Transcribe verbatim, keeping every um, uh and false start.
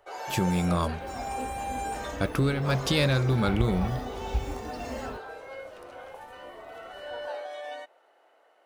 cung i ngom. Ature ma tyene alum alum